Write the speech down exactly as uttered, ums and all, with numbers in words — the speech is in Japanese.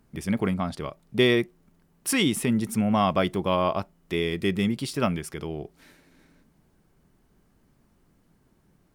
ですよね、これに関しては。でつい先日もまあバイトがあって、で値引きしてたんですけど、